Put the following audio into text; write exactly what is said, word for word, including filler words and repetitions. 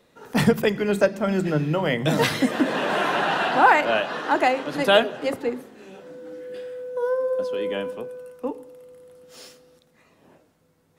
Thank goodness that tone isn't annoying. Huh? All right. right. Okay. What's the tone? Yes, please. That's what you're going for. Oh.